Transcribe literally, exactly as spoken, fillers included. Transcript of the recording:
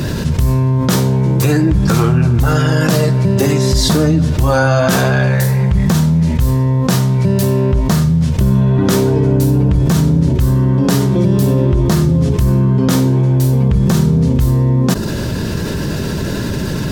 Dentro il mare dei suoi guai.